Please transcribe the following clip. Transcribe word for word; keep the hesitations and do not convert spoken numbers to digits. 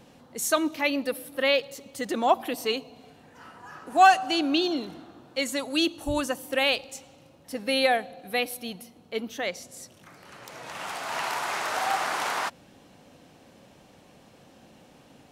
as some kind of threat to democracy, what they mean is that we pose a threat to their vested interests.